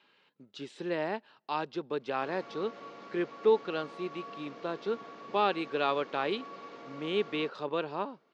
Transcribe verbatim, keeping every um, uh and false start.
जिसलै अज्ज बजारै च क्रिप्टोकरंसी दी कीमता च भारी गिरावट आई, में बेखबर हा।